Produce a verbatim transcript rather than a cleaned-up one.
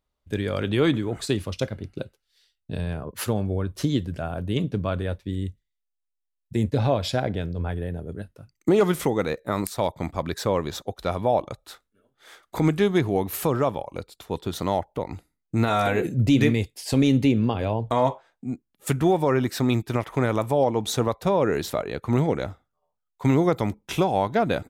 du gör det. Det gör ju du också i första kapitlet. Eh, från vår tid där. Det är inte bara det att vi... Det är inte hörsägen de här grejerna vi berättar. Men jag vill fråga dig en sak om public service och det här valet. Kommer du ihåg förra valet tjugo arton? När Dimmigt, det... som i en dimma, ja. Ja, för då var det liksom internationella valobservatörer i Sverige. Kommer du ihåg det? Kommer du ihåg att de klagade